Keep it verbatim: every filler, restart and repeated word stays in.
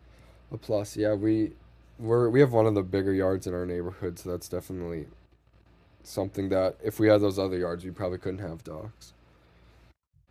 a plus. Yeah, we we're we have one of the bigger yards in our neighborhood, so that's definitely something that if we had those other yards, we probably couldn't have dogs.